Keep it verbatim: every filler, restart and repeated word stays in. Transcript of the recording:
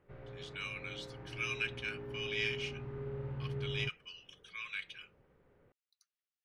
It is known as the Kronecker foliation after Leopold Kronecker.